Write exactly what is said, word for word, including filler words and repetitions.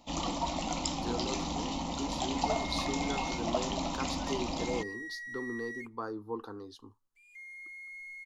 Geologically, this region is similar to the main Cascade Range dominated by volcanism.